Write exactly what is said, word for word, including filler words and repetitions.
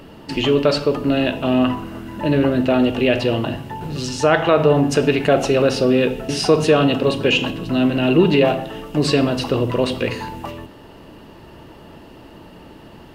životaschopné a environmentálne priateľné. Základom certifikácie lesov je sociálne prospešné, to znamená, ľudia musia mať z toho prospech.